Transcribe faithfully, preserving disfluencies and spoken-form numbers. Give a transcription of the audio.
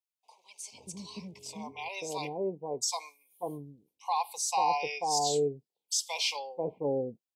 Coincidence clock. So Maddie's so like, like some, some prophesized, prophesized special, special